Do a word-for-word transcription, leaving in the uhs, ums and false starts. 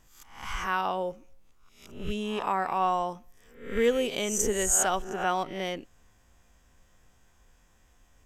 how we are all really into this self-development